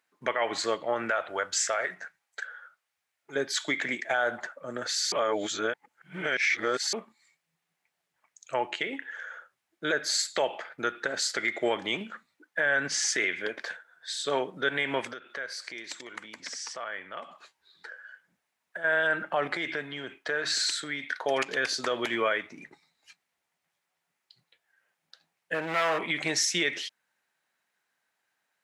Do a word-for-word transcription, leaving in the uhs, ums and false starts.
browser on that website. Let's quickly add an browser. Okay, let's stop the test recording and save it. So the name of the test case will be sign up. And I'll create a new test suite called S W I D. And now you can see it